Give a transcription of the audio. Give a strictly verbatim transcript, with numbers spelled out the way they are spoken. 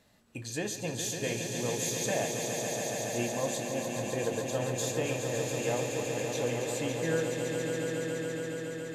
Existing state will set the most significant bit of its own state as the output. So you see here,